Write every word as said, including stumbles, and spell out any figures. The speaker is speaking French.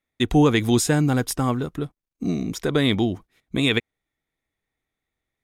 Les pots avec vos scènes dans la petite enveloppe, là. Hum, c'était bien beau. Mais avec